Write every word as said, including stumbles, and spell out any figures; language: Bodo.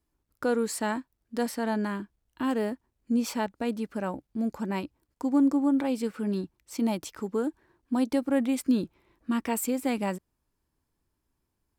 करूषा, दसरना आरो निषाद बायदिफोराव मुंख'नाय गुबुन गुबुन रायजोफोरनि सिनायथिखौबो मध्य प्रदेशनि माखासे जायगा